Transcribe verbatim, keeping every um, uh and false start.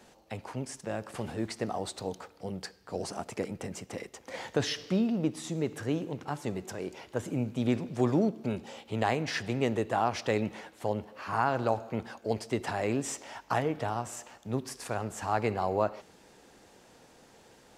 Ein Kunstwerk von höchstem Ausdruck und großartiger Intensität. Das Spiel mit Symmetrie und Asymmetrie, das in die Voluten hineinschwingende Darstellen von Haarlocken und Details, all das nutzt Franz Hagenauer